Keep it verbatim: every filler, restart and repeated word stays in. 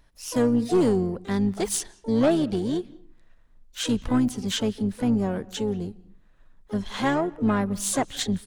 So you and this lady, she pointed a shaking finger at Julie, have held my reception